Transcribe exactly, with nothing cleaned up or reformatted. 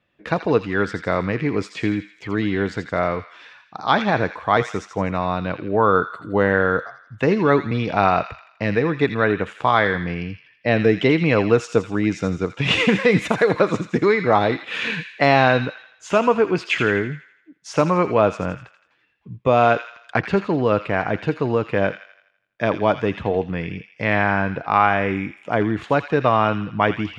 a couple of years ago, maybe it was two, three years ago, I had a crisis going on at work where they wrote me up and they were getting ready to fire me. And they gave me a list of reasons of things I wasn't doing right. And some of it was true, some of it wasn't. But I took a look at I took a look at at what they told me, and I I reflected on my behavior.